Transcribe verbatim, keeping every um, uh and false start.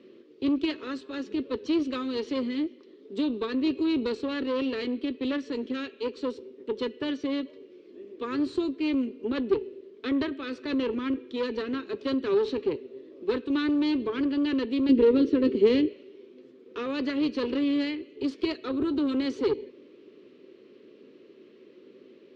इनके आसपास के पच्चीस गांव ऐसे हैं जो बांदीकुई बसवा रेल लाइन के पिलर संख्या एक सौ पचहत्तर से पाँच सौ के मध्य अंडरपास का निर्माण किया जाना अत्यंत आवश्यक है। वर्तमान में बाणगंगा नदी में ग्रेवल सड़क है, आवाजाही चल रही है। इसके अवरुद्ध होने से